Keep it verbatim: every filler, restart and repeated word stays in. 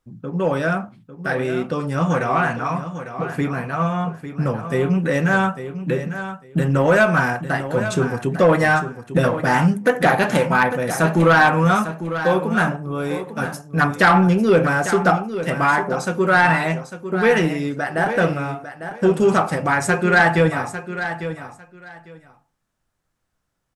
Đúng rồi á. Đúng Tại rồi á. vì tôi nhớ hồi Tại đó vì là tôi nhớ nó hồi đó bộ là phim này nó nó bộ phim này nổi nó tiếng đến nổi á, tiếng đến đến đến nỗi á mà đến tại nỗi cổng á trường của mà chúng tại tôi cổng nha trường của chúng đều tôi nha bán tất cả đều các thẻ bài bán tất về cả các thẻ Sakura bài luôn về á. Sakura Tôi cũng luôn là á. một người Tôi cũng ở, là một nằm người trong những người nằm mà sưu trong tập những người thẻ mà bài sưu của tập Sakura thẻ bài này. của Không biết Sakura này. thì bạn Không đã biết từng thì ờ, bạn đã thu từng thu ờ, thập thẻ bài thu thu Sakura thập thẻ chưa nhỉ? bài Sakura chưa nhỉ? Sakura chưa nhỉ?